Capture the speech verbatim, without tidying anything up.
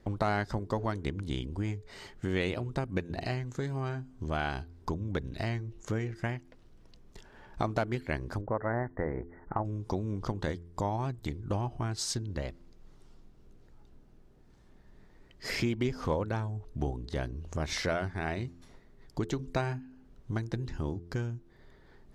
Ông ta không có quan điểm dị nguyên, vì vậy ông ta bình an với hoa và cũng bình an với rác. Ông ta biết rằng không có rác thì ông cũng không thể có những đóa hoa xinh đẹp. Khi biết khổ đau, buồn giận và sợ hãi của chúng ta mang tính hữu cơ,